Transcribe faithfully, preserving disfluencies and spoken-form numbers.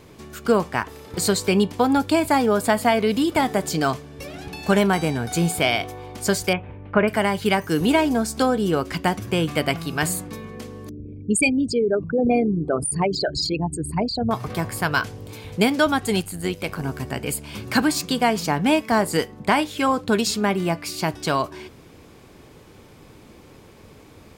福岡、そして日本の経済を支えるリーダーたちのこれまでの人生、そしてこれから開く未来のストーリーを語っていただきます。にせんにじゅうろくねんど最初、しがつ最初のお客様、年度末に続いてこの方です。株式会社メーカーズ代表取締役社長、